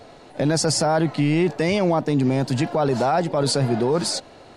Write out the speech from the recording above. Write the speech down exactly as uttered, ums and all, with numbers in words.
É necessário que tenha um atendimento de qualidade para os servidores,